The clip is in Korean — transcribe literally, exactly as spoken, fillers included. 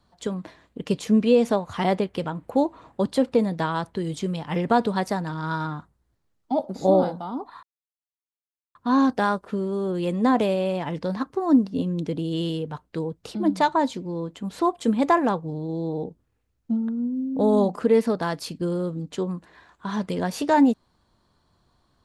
좀 이렇게 준비해서 가야 될 게 많고, 어쩔 때는 나 또 요즘에 알바도 하잖아. 어, 무슨 어, 알바? 아, 나 그 옛날에 알던 학부모님들이 막 또 팀을 음, 짜가지고 좀 수업 좀 해달라고. 어, 음, 그래서 나 지금 좀, 아, 내가 시간이